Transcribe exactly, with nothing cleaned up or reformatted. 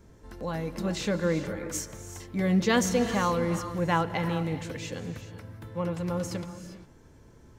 Like with sugary drinks. You're ingesting calories without any nutrition. One of the most important